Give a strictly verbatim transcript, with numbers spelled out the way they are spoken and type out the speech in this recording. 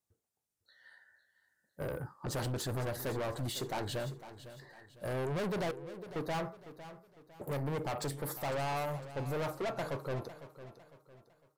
chociażby czy wymiar tego oczywiście także. No i dodaję, płyta, jakby nie patrzeć, powstała po dwunastu latach, odkąd